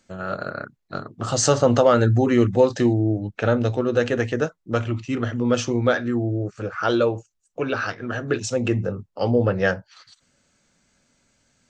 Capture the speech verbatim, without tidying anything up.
آه، آه، خاصة طبعا البوري والبولتي والكلام ده كله، ده كده كده باكله كتير، بحبه مشوي ومقلي وفي الحلة وفي كل حاجة. أنا بحب الأسماك جدا عموما يعني.